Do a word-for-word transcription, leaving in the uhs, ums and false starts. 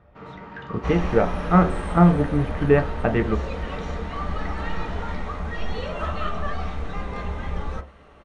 Ok, tu as un, un groupe musculaire à développer.